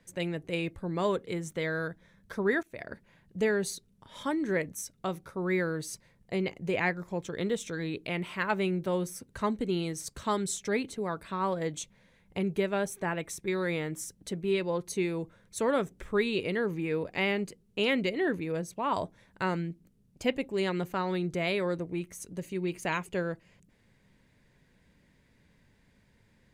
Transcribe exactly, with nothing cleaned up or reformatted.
thing that they promote is their career fair. There's hundreds of careers in the agriculture industry, and having those companies come straight to our college and give us that experience to be able to sort of pre-interview and and interview as well. Um, typically on the following day or the weeks, the few weeks after.